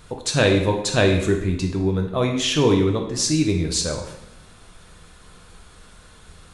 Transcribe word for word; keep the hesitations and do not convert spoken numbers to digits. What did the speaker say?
Octave, Octave, repeated the woman, are you sure you are not deceiving yourself?